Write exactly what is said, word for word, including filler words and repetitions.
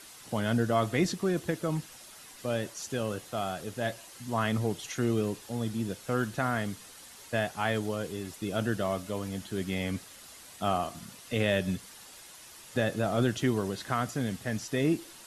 point underdog, basically a pick 'em. But still, if uh, if that line holds true, it'll only be the third time that Iowa is the underdog going into a game. Um, and that the other two were Wisconsin and Penn State.